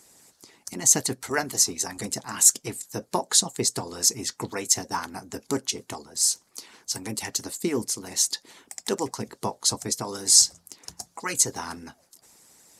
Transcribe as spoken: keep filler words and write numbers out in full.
In a set of parentheses, I'm going to ask if the box office dollars is greater than the budget dollars. So I'm going to head to the fields list, double click box office dollars, greater than